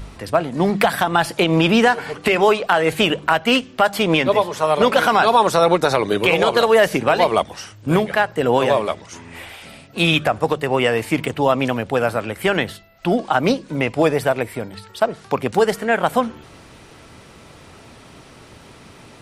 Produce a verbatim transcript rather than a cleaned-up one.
¿vale? Nunca jamás en mi vida te voy a decir a ti, Pachi, mientes. No vamos a dar Nunca jamás. No vamos a dar vueltas a lo mismo. Que no, no te lo voy a decir, ¿vale? No hablamos. Venga. Nunca te lo voy no a decir. hablamos. Y tampoco te voy a decir que tú a mí no me puedas dar lecciones. Tú a mí me puedes dar lecciones, ¿sabes? Porque puedes tener razón.